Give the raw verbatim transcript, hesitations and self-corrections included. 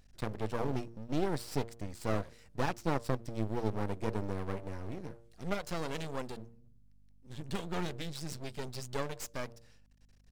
temperatures are only near sixty, so that's not something you really want to get in there right now either. I'm not telling anyone to don't go to the beach this weekend. Just don't expect